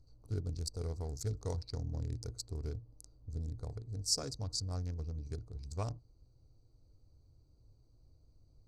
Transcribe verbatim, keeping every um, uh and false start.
który będzie sterował wielkością mojej tekstury wynikowej. Więc size maksymalnie może mieć wielkość dwa.